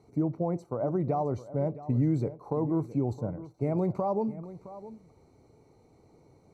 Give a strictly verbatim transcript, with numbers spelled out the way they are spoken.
fuel points for every dollar spent to use at Kroger Fuel Centers. Gambling problem?